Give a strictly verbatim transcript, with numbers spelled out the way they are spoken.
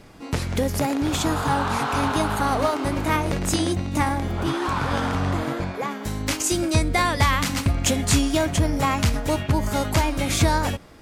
躲在你身后看电话，我们弹吉他，噼里啪啦。新年到啦，春去又春来，我不和快乐说。